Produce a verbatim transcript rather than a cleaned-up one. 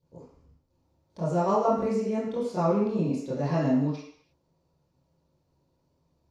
Tasavallan presidentti Sauli Niinistö tähän